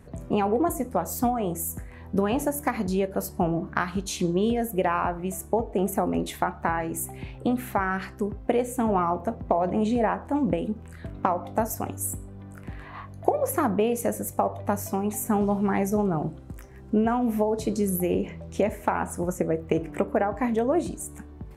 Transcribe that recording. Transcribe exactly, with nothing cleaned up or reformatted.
Em algumas situações, doenças cardíacas como arritmias graves, potencialmente fatais, infarto, pressão alta podem gerar também palpitações. Como saber se essas palpitações são normais ou não? Não vou te dizer que é fácil, você vai ter que procurar o cardiologista.